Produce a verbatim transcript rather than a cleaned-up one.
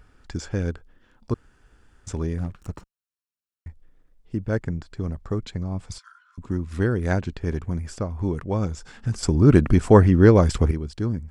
his head, looked easily out of the corner. He beckoned to an approaching officer, who grew very agitated when he saw who it was, and saluted before he realized what he was doing.